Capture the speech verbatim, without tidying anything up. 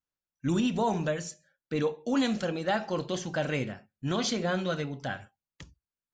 Louis Bombers, pero una enfermedad cortó su carrera, no llegando a debutar.